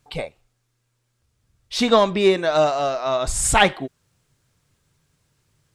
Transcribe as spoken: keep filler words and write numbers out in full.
Okay. She gonna be in a, a, a cycle